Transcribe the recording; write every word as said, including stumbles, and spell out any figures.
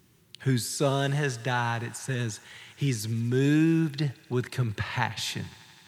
whose son has died, it says, he's moved with compassion